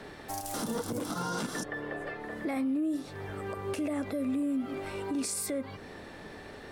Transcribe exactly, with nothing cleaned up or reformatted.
La nuit, au clair de lune, il se